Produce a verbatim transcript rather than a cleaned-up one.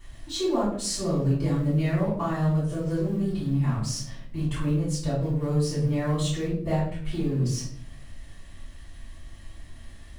She walked slowly down the narrow aisle of the little meeting house, between its double rows of narrow, straight-backed pews.